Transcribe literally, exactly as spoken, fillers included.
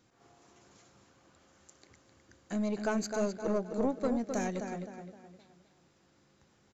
американская рок группа металлика